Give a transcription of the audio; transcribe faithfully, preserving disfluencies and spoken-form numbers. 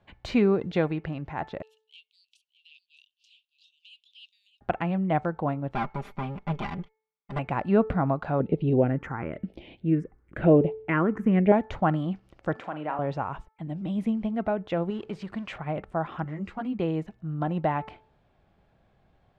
to Jovi pain patches. But I am never going without this thing again. And I got you a promo code if you want to try it. Use code Alexandra twenty for twenty dollars off. And the amazing thing about Jovi is you can try it for one hundred twenty days, money back,